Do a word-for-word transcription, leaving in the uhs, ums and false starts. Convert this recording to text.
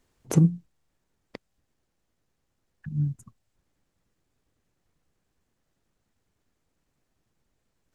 Tım.